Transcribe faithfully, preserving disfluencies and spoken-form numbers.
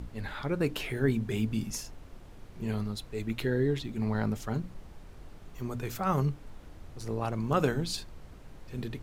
And how do they carry babies? You know, in those baby carriers you can wear on the front. And what they found was a lot of mothers tended to